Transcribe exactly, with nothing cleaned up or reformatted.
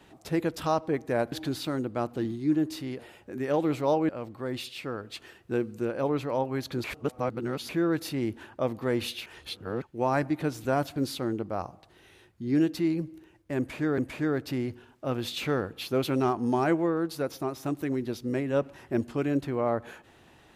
take a topic that is concerned about the unity. The elders are always of Grace Church. The, the elders are always concerned about the purity of Grace Church. Why? Because that's concerned about unity and pure and purity of His church. Those are not my words. That's not something we just made up and put into our